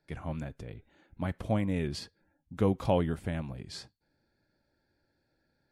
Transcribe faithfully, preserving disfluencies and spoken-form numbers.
get home that day. My point is, go call your families.